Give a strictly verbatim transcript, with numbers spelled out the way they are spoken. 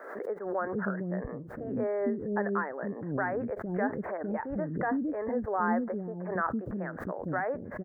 is one person. He is an island, right? It's just him. Yeah. He discussed in his live that he cannot be canceled, right?